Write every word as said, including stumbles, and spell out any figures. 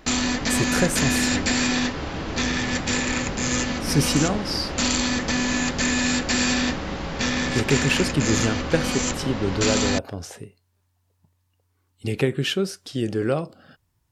C'est très sensible. Ce silence, il y a quelque chose qui devient perceptible au-delà de la pensée. Il y a quelque chose qui est de l'ordre